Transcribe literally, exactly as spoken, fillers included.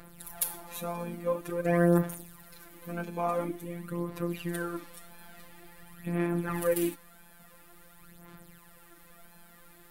So you go through there, and at the bottom you go through here, and I'm ready.